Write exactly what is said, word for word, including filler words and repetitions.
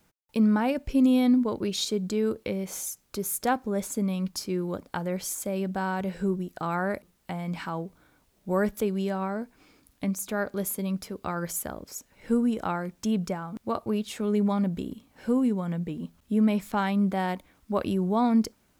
In my opinion, what we should do is to stop listening to what others say about who we are and how worthy we are, and start listening to ourselves, who we are deep down, what we truly want to be, who we want to be. You may find that what you want